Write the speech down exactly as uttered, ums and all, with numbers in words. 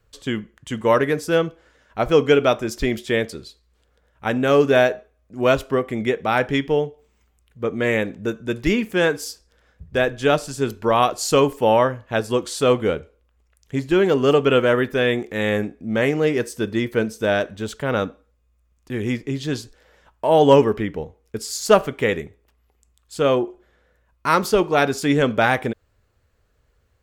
to to guard against them, I feel good about this team's chances. I know that Westbrook can get by people, but man, the, the defense that Justice has brought so far has looked so good. He's doing a little bit of everything, and mainly it's the defense that just kind of, dude, he, he's just all over people. It's suffocating. So I'm so glad to see him back. And